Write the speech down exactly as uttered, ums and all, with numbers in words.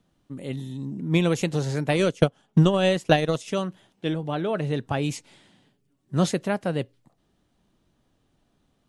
en mil novecientos sesenta y ocho no es la erosión de los valores del país. No se trata de